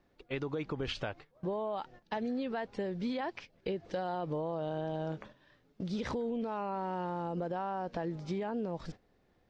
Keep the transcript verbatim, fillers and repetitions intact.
Edo gaiko bestak? Bo, amini bat biak, eta bo, uh, girouna bada taldian, hor